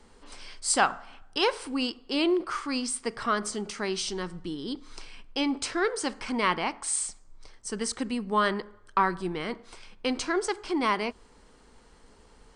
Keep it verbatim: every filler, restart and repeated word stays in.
So if we increase the concentration of B, in terms of kinetics, so this could be one argument, in terms of kinetics,